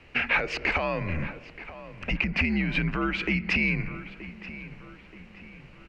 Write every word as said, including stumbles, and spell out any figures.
has come. He continues in verse eighteen.